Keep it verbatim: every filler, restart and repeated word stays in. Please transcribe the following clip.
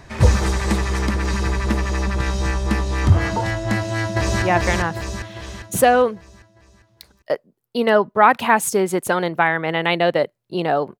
Yeah, fair enough. So, uh, you know, broadcast is its own environment. And I know that, you know,